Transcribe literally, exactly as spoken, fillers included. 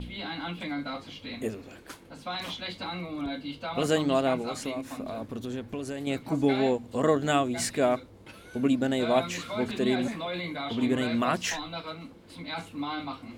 wie ein Anfänger dazustehen. Je to tak. Das war eine schlechte Angewohnheit, die ich damals Plzeň Mladá Boleslav, a protože Plzeň je Kubovo rodná výska, oblíbený vač, o kterým oblíbený mač.